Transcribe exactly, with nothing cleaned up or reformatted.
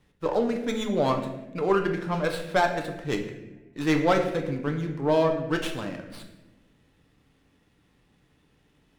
The only thing you want, in order to become as fat as a pig, is a wife that can bring you broad, rich lands.